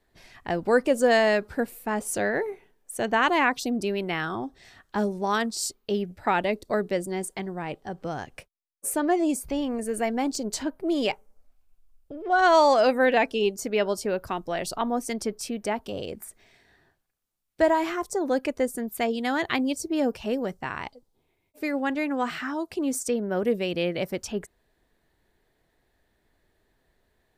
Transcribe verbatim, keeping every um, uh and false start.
I work as a professor. So that I actually am doing now. I launch a product or business and write a book. Some of these things, as I mentioned, took me well over a decade to be able to accomplish, almost into two decades. But I have to look at this and say, you know what? I need to be okay with that. If you're wondering, well, how can you stay motivated if it takes